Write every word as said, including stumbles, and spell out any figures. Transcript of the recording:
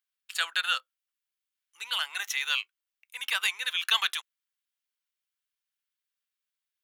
ചവിട്ടരുത്. നിങ്ങൾ അങ്ങനെ ചെയ്താൽ എനിക്ക് അതെങ്ങനെ വിൽക്കാൻ പറ്റും?